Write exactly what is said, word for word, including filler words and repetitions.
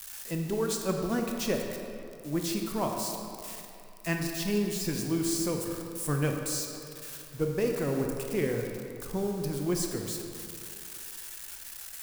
endorsed a blank check, which he crossed, and changed his loose silver for notes. The baker with care combed his whiskers.